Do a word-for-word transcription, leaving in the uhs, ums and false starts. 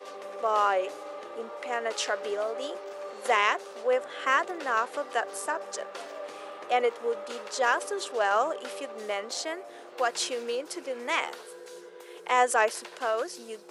by impenetrability that we've had enough of that subject. And it would be just as well if you'd mention what you mean to do next, as I suppose you